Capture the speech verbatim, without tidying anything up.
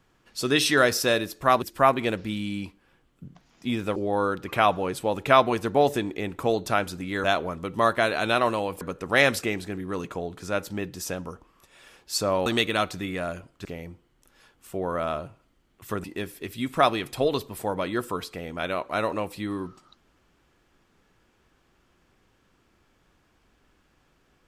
So this year I said it's probably it's probably going to be either the or the Cowboys. Well, the Cowboys, they're both in, in cold times of the year, that one. But Mark, I, and I don't know if, but the Rams game is going to be really cold because that's mid-December. So they make it out to the uh, to the game for uh, for the, if if you probably have told us before about your first game. I don't I don't know if you.